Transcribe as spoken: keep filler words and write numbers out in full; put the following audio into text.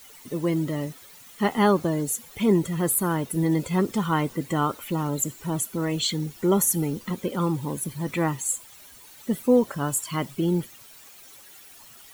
at the window, her elbows pinned to her sides in an attempt to hide the dark flowers of perspiration blossoming at the armholes of her dress. The forecast had been